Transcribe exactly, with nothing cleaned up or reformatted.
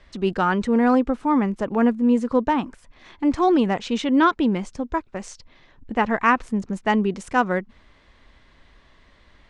to be gone to an early performance at one of the musical banks, and told me that she should not be missed till breakfast, but that her absence must then be discovered.